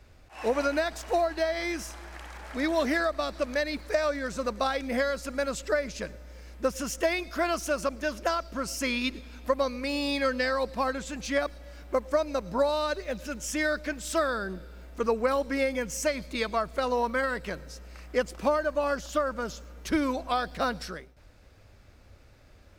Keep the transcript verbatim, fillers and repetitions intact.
Over the next four days, we will hear about the many failures of the Biden-Harris administration. The sustained criticism does not proceed from a mean or narrow partisanship, but from the broad and sincere concern for the well-being and safety of our fellow Americans. It's part of our service to our country.